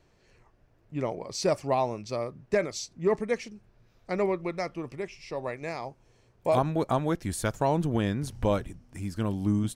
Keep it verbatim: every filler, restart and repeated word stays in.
you know, uh, Seth Rollins. Uh, Dennis, your prediction? I know we're, we're not doing a prediction show right now. But I'm, w I'm with you. Seth Rollins wins, but he's going to lose